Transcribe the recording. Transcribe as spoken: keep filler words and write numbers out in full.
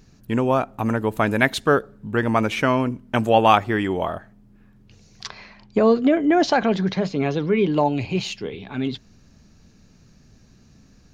you know what? I'm going to go find an expert, bring them on the show, and voila, here you are. Yeah, well, neuro- neuropsychological testing has a really long history. I mean, it's